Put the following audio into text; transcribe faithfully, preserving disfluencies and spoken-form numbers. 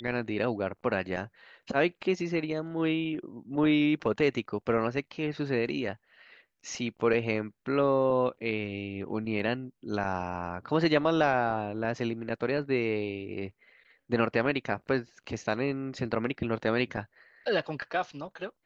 ganas de ir a jugar por allá. ¿Sabe que sí sería muy, muy hipotético, pero no sé qué sucedería? Si, por ejemplo, eh, unieran la, ¿cómo se llaman la, las eliminatorias de, de Norteamérica? Pues que están en Centroamérica y Norteamérica. La CONCACAF, ¿no? Creo.